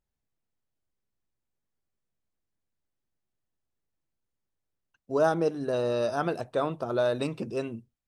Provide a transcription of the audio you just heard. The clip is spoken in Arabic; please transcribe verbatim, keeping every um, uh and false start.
واعمل آه، اعمل اكونت على لينكد ان.